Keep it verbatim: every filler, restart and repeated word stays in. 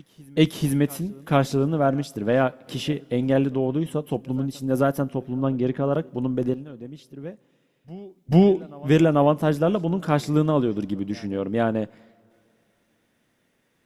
ek hizmetin karşılığını vermiştir. Veya kişi engelli doğduysa toplumun içinde zaten toplumdan geri kalarak bunun bedelini ödemiştir ve bu, bu verilen avantajlarla bunun karşılığını alıyordur gibi düşünüyorum. Yani